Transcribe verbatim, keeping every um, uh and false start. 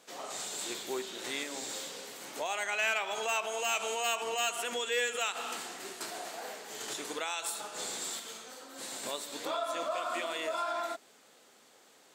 Circuitozinho. Bora, galera, vamos lá, vamos lá, vamos lá, vamos lá, sem moleza. Estica o braço. Nosso futurozinho campeão aí.